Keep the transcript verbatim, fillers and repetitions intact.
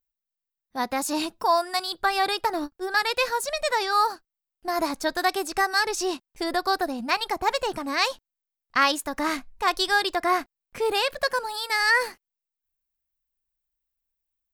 私、こんなにいっぱい歩いたの生まれて初めてだよ。まだちょっとだけ時間もあるし、フードコートで何か食べていかない？アイスとか、かき氷とか、クレープとかもいいな。